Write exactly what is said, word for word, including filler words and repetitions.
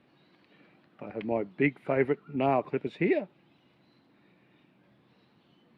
I have my big favourite nail clippers here.